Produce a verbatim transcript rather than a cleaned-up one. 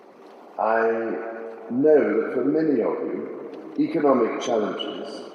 I know that for many of you, economic challenges